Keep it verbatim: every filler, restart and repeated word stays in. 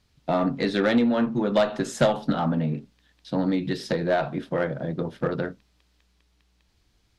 Um, is there anyone who would like to self-nominate? So let me just say that before I, I go further.